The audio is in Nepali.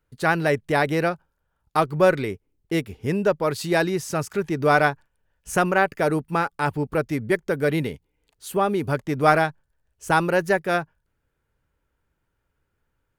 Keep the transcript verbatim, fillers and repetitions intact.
पहिचानलाई त्यागेर अकबरले एक हिन्द पर्सियाली संस्कृतिद्वारा सम्राटका रूपमा आफूप्रति व्यक्त गरिने स्वामीभक्तिद्वारा साम्राज्यका